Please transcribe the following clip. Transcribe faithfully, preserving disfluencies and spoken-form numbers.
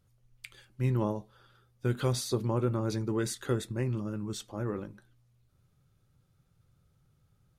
Meanwhile, the costs of modernizing the West Coast Main Line were spiraling.